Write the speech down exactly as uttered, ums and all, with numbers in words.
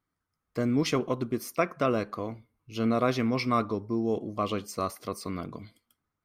"Ten musiał odbiec tak daleko, że na razie można go było uważać za straconego."